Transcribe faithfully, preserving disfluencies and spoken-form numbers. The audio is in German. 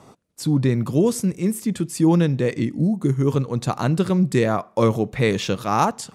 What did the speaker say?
Zu den großen Institutionen der E U gehören unter anderem der Europäische Rat